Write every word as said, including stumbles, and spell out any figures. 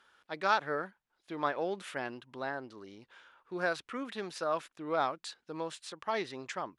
I got her through my old friend Blandly, who has proved himself throughout the most surprising trump.